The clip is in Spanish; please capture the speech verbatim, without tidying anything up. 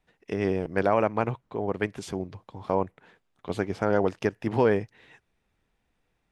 eh, me lavo las manos como por veinte segundos con jabón, cosa que salga cualquier tipo de,